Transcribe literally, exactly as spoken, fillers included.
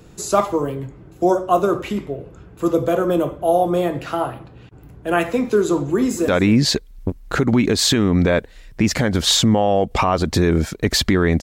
suffering for other people, for the betterment of all mankind. And I think there's a reason. Studies, could we assume that these kinds of small positive experiences